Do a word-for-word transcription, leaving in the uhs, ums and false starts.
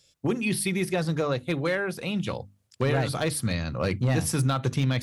wouldn't you see these guys and go like, hey, where's Angel? Where's right. Iceman? Like, yeah. this is not the team I